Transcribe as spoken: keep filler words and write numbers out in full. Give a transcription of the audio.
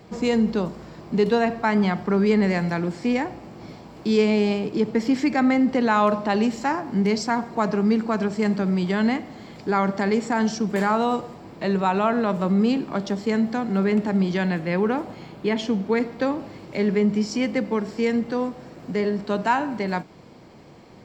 por ciento de toda España proviene de Andalucía y, eh, y específicamente las hortalizas, de esas cuatro mil cuatrocientos millones, las hortalizas han superado el valor, los dos mil ochocientos noventa millones de euros, y ha supuesto el veintisiete por ciento del total de la